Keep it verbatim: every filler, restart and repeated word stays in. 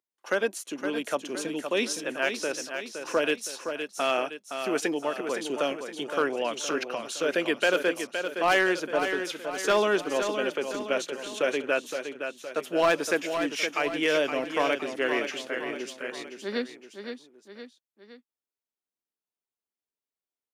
credits to really come to a single place and access credits uh, through a single marketplace without incurring a lot of surge costs. So I think it benefits buyers, it benefits sellers, but also benefits investors. So I think that's that's why the centrifuge idea and our product is very interesting in this space.